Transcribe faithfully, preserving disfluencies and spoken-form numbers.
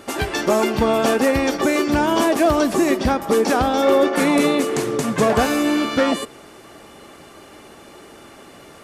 हमारे बिना रोज घबराओगे बदन पे